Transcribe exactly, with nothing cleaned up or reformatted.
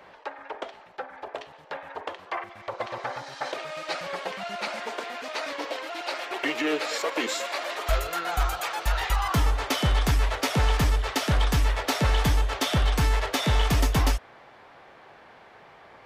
D J Satis.